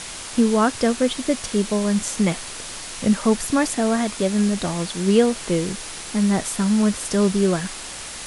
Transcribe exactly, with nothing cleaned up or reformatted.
He walked over to the table and sniffed, in hopes Marcella had given the dolls real food and that some would still be left.